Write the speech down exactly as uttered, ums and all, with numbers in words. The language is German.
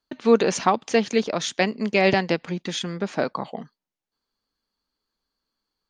wurde es hauptsächlich aus Spendengeldern der britischen Bevölkerung.